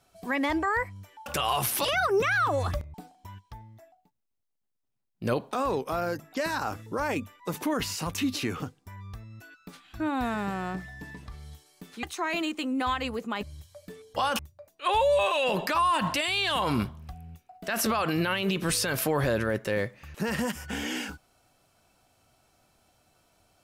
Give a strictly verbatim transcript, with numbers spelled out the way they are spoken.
Remember? The fuck? Ew, no! Nope. Oh, uh, yeah, right. Of course, I'll teach you. Hmm. You try anything naughty with my... What? Oh, god damn! That's about ninety percent forehead right there.